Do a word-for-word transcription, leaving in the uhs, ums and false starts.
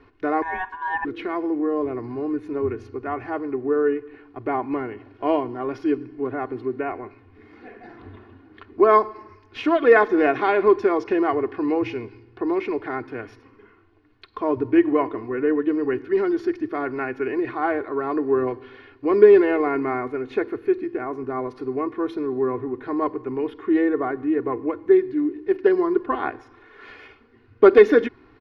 that I want to travel the world at a moment's notice without having to worry about money. Oh, now let's see if, what happens with that one. Well, shortly after that, Hyatt Hotels came out with a promotion, promotional contest called The Big Welcome, where they were giving away three hundred sixty-five nights at any Hyatt around the world, one million airline miles, and a check for fifty thousand dollars to the one person in the world who would come up with the most creative idea about what they'd do if they won the prize. But they said, you